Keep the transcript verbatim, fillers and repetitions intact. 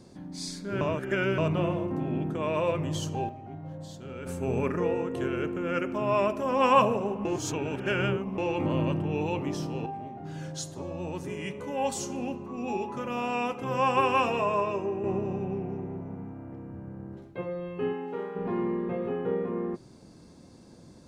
Σε αγένα που κάμισο, σε φορώ και περπατάω, όσο έμπωμα το μισό μου, στο δικό σου που κρατάω.